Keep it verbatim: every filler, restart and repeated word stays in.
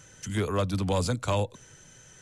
Çünkü radyoda bazen kav-